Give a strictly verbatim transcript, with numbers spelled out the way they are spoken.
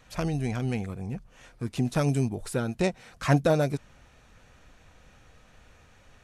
삼 인 중에 한 명이거든요. 김창준 목사한테 간단하게